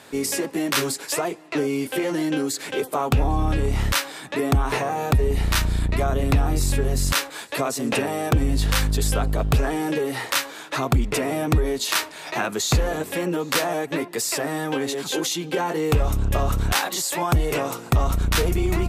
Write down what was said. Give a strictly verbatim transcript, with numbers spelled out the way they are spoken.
Sipping booze, slightly feeling loose. If I want it, then I have it. Got a nice wrist, causing damage, just like I planned it. I'll be damn rich. Have a chef in the back, make a sandwich. Oh, she got it all, oh, I just want it all, oh. Baby, we